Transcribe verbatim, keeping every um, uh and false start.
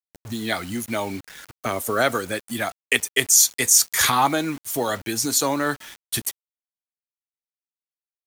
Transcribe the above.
you know, you've known uh, forever that, you know, it's, it's, it's common for a business owner to